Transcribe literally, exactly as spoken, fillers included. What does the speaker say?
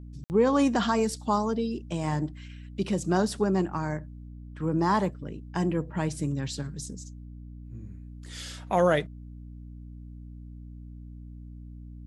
really the highest quality, and because most women are dramatically underpricing their services. All right.